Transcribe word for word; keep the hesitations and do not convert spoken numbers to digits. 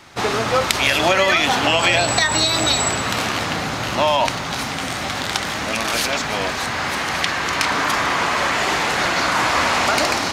¿Y el güero y su novia? Ahorita viene. No, de los refrescos.